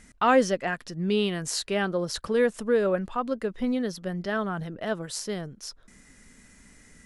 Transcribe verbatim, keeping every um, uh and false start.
Isaac acted mean and scandalous clear through, and public opinion has been down on him ever since.